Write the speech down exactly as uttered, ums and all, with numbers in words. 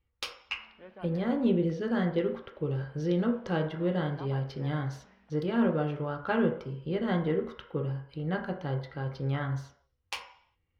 Enyanya ibiri z'erangi erikutukura ziine obutaagi bw'erangi ya kinyaatsi ziri aha rubaju rwa karoti y'erangi erikutukura eine akataagi ka kinyaatsi.